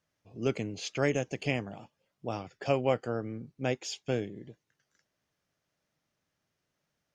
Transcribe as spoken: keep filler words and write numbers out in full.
Looking straight at the camera while coworker makes food.